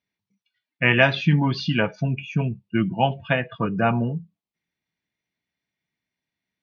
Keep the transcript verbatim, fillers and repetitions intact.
Elle assume aussi la fonction de grand prêtre d'Amon.